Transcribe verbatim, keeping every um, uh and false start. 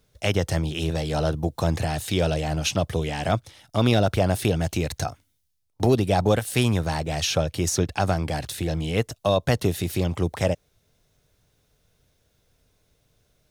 Egyetemi évei alatt bukkant rá Fiala János naplójára, ami alapján a filmet írta. Bódi Gábor fényvágással készült avantgárd filmjét a Petőfi Filmklub keretében